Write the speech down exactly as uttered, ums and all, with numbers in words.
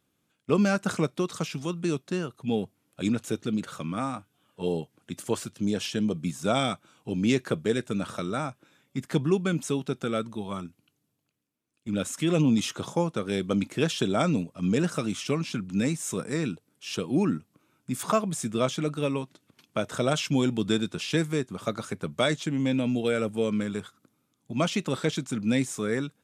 לא מעט החלטות חשובות ביותר, כמו האם לצאת למלחמה, או לתפוס את מי השם בביזה, או מי יקבל את הנחלה, התקבלו באמצעות הטלת גורל. אם להזכיר לנו נשכחות, הרי במקרה שלנו, המלך הראשון של בני ישראל, שאול, נבחר בסדרה של הגרלות. בהתחלה שמואל בודד את השבט, ואחר כך את הבית שממנו אמור היה לבוא המלך. ומה שהתרחש אצל בני ישראל